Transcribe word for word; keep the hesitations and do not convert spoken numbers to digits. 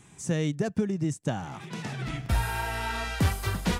Essaye d'appeler des stars.